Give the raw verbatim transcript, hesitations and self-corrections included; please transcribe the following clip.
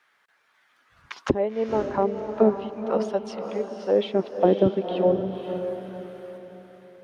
Die Teilnehmer kamen überwiegend aus der Zivilgesellschaft beider Regionen.